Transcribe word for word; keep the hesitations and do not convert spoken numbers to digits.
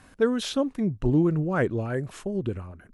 There was something blue and white lying folded on it.